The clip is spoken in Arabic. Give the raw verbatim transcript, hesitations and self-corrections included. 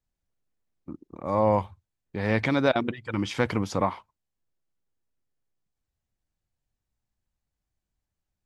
اه، هي كندا يا امريكا، انا مش فاكر بصراحة.